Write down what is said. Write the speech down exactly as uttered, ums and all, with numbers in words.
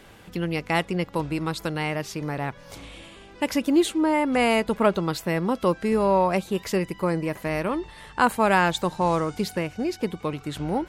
κοινωνιακά την εκπομπή μας στον αέρα σήμερα. Θα ξεκινήσουμε με το πρώτο μας θέμα, το οποίο έχει εξαιρετικό ενδιαφέρον, αφορά στον χώρο της τέχνης και του πολιτισμού.